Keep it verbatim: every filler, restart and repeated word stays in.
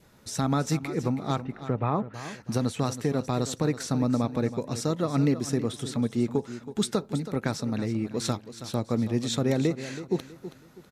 सामाजिक एवं आर्थिक प्रभाव, जनस्वास्थ्य र पारस्परिक सम्बन्धमा परेको असर र अन्य विषयवस्तु समेटिएको पुस्तक पनि प्रकाशनमा ल्याइएको छ। सहकर्मी रेजी सर्यालले